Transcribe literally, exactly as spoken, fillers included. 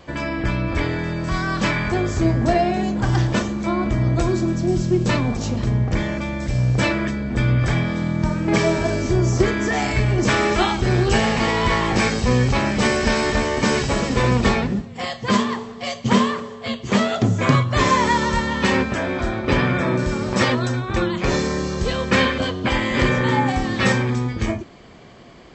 I feel so weird, all those who taste without you. And there's the cities of the land. It hurts, it hurts, it hurts so bad. You've been the best man.